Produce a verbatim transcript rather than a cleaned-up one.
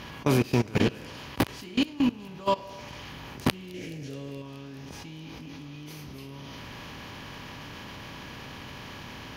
Così si intende. Si indo, si indo, si indo.